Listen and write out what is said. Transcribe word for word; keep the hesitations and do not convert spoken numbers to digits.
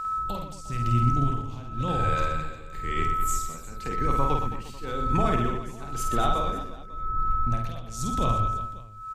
Und den lieben Udo. Hallo. Äh, okay, zweiter Take. Ja, warum nicht? Äh, moin, Jungs. Alles klar bei euch? Na klar, super.